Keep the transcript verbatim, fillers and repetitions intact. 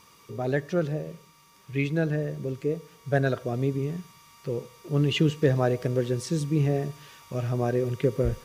Bilateral है, regional है, बल्कि बैनुल अक़वामी भी हैं। तो उन इश्यूज़ पे हमारे कन्वर्जेंसेस भी हैं और हमारे उनके ऊपर